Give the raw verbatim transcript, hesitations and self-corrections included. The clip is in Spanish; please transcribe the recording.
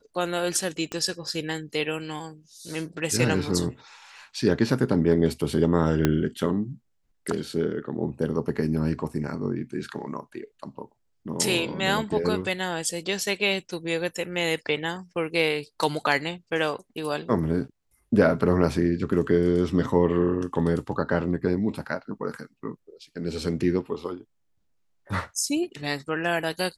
cuando el cerdito se cocina entero, no me Ya, impresiona mucho. eso. Sí, aquí se hace también esto, se llama el lechón, que es eh, como un cerdo pequeño ahí cocinado y te dices como, no, tío, tampoco, Sí, no, me no da lo un poco de quiero. pena a veces. Yo sé que es estúpido que te, me dé pena porque como carne, pero igual. Hombre, ya, pero aún así yo creo que es mejor comer poca carne que mucha carne, por ejemplo. Así que en ese sentido, pues oye, Sí, es por la verdad que